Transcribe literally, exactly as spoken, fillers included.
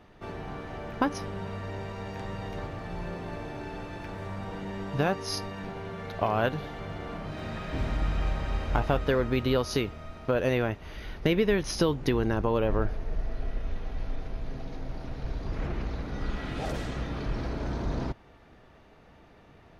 What? That's odd. I thought there would be D L C, but anyway, maybe they're still doing that, but whatever.